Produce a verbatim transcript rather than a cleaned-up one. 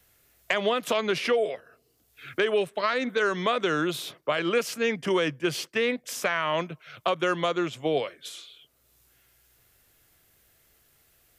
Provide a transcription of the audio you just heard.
And once on the shore, they will find their mothers by listening to a distinct sound of their mother's voice.